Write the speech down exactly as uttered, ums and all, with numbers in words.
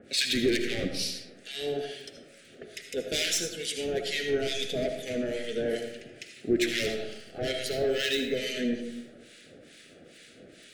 Should you get a glimpse? Uh, the fastest was when I came around the top corner over there. Which one? I was already going